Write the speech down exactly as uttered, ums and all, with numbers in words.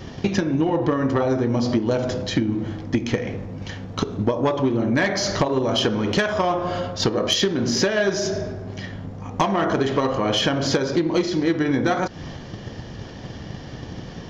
eaten nor burned, rather they must be left to decay. What, what do we learn next? Kalil Hashem Likecha. So Rav Shimon says, Amar Kadosh Baruch Hu, Hashem says, Im oisim ibrin nedachas.